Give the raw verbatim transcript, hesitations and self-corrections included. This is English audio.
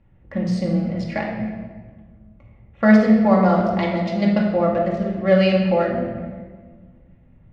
consuming this trend. First and foremost, I mentioned it before, but this is really important.